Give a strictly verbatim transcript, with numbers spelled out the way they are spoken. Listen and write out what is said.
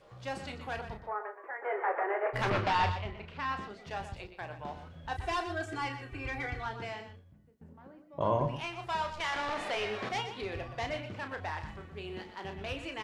Just incredible performance turned in by Benedict Cumberbatch, and the cast was just incredible. A fabulous night at the theater here in London. This is Marlene Fuller from the Anglophile Channel saying thank you to Benedict Cumberbatch for being an amazing actor.